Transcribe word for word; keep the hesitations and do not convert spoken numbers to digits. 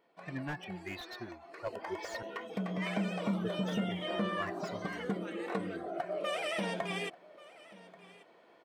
And imagine these two covered with silk, little skin, bright sunlight.